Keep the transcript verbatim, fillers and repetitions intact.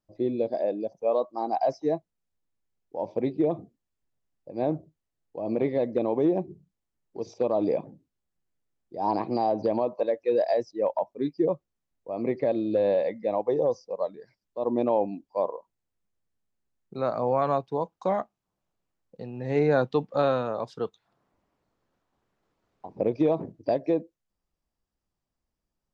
في ال- الاختيارات معانا اسيا وافريقيا، تمام، وامريكا الجنوبيه واستراليا. يعني احنا زي ما قلت لك كده اسيا وافريقيا وامريكا ال- الجنوبيه واستراليا، اختار منهم قاره. لا، هو انا اتوقع ان هي هتبقى افريقيا. افريقيا متاكد؟